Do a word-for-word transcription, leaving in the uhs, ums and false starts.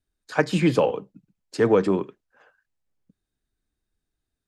他继续走，结果就